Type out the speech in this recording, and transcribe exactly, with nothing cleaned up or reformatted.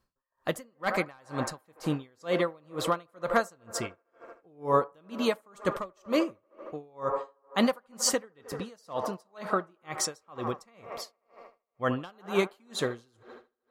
I didn't recognize him until fifteen years later when he was running for the presidency. Or, the media first approached me. Or, I never considered it to be assault until I heard the Access Hollywood tapes, where none of the accusers